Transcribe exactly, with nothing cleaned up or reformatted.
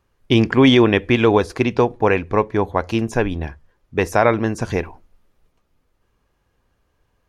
Incluye un epílogo escrito por el propio Joaquín Sabina, "Besar al mensajero".